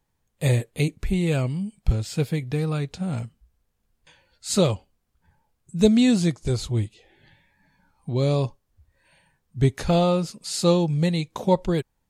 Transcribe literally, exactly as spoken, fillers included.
at eight p.m. Pacific Daylight Time. So, the music this week. Well, because so many corporate